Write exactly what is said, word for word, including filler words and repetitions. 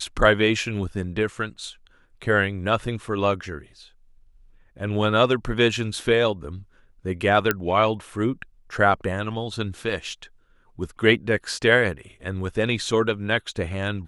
privation with indifference, caring nothing for luxuries. And when other provisions failed them, they gathered wild fruit, trapped animals, and fished, with great dexterity, and with any sort of next-to-hand